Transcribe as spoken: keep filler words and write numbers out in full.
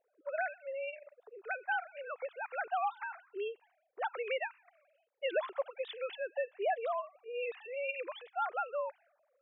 contarme lo que se aplazó. Y la primera, es lógico porque es un uso terciario y seguimos está hablando.